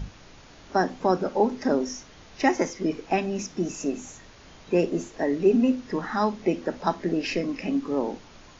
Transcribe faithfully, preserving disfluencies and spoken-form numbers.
But for the otters, just as with any species, there is a limit to how big the population can grow.